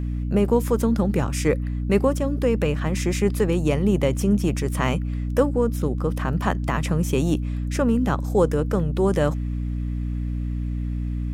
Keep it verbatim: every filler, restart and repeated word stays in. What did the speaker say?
美国副总统表示，美国将对北韩实施最为严厉的经济制裁。德国阻隔谈判达成协议，社民党获得更多的